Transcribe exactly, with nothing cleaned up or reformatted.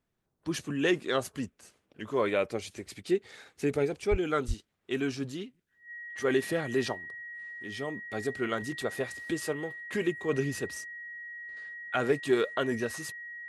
Push-pull leg et un split. Du coup, regarde, attends, je vais t'expliquer. C'est par exemple, tu vois, le lundi et le jeudi, tu vas aller faire les jambes. Les jambes, par exemple, le lundi, tu vas faire spécialement que les quadriceps avec euh, un exercice